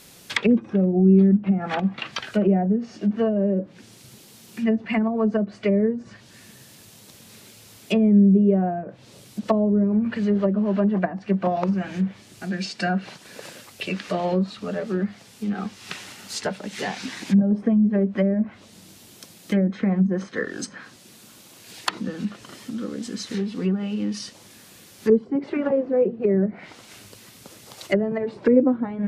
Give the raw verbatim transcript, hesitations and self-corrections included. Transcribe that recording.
It's a weird panel. But yeah, this the this panel was upstairs in the uh, ballroom, because there's like a whole bunch of basketballs and other stuff, kickballs, whatever, you know, stuff like that. And those things right there, they're transistors. The, the resistors, relays. There's six relays right here, and then there's three behind